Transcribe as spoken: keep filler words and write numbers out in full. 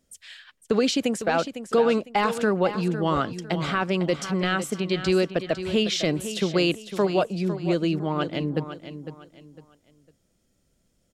The way she thinks the about she thinks going about after going what after you want what you and want, having and the tenacity, having the tenacity to do it, but the patience to wait for what you really want and the